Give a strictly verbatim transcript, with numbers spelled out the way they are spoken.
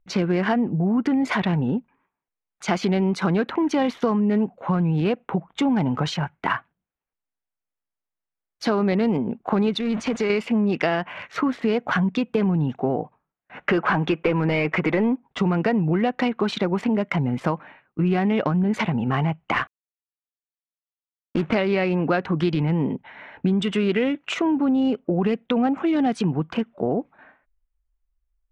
제외한 모든 사람이 자신은 전혀 통제할 수 없는 권위에 복종하는 것이었다. 처음에는 권위주의 체제의 승리가 소수의 광기 때문이고 그 광기 때문에 그들은 조만간 몰락할 것이라고 생각하면서 위안을 얻는 사람이 많았다. 이탈리아인과 독일인은 민주주의를 충분히 오랫동안 훈련하지 못했고